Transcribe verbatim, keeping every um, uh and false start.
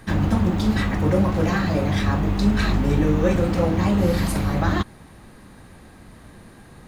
ไม่ต้องบุ๊กกิ้งผ่าน Agoda Agoda เลยนะคะบุ๊กกิ้งผ่านเลยเลยโดยตรงได้เลยค่ะสบายมาก